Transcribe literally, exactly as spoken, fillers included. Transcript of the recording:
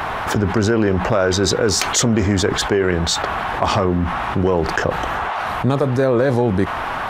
for the Brazilian players as, as somebody who's experienced a home World Cup. Not at their level,